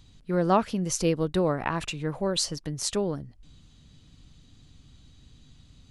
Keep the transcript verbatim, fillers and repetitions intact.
You are locking the stable door after your horse has been stolen.